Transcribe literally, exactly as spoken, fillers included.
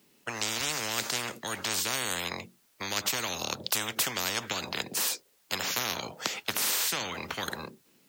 or needing, wanting, or desiring much at all due to my abundance, and how it's so important.